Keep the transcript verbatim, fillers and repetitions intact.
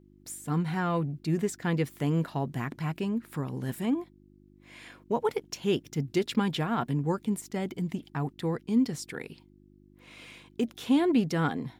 somehow do this kind of thing called backpacking for a living? What would it take to ditch my job and work instead in the outdoor industry? It can be done,